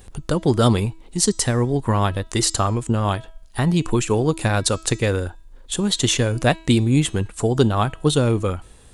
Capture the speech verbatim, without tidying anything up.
But Double Dummy is a terrible grind at this time of night, and he pushed all the cards up together, so as to show that the amusement for the night was over.